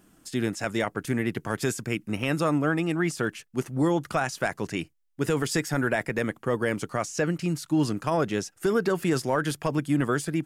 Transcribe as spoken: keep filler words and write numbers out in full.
Students have the opportunity to participate in hands-on learning and research with world-class faculty. With over six hundred academic programs across seventeen schools and colleges, Philadelphia's largest public university